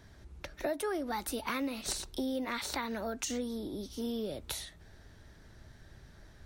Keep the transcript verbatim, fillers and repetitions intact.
Rydw i wedi ennill un allan o dri i gyd.